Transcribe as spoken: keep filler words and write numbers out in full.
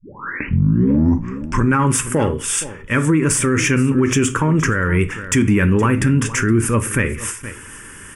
Pronounce false every assertion which is contrary to the enlightened truth of faith.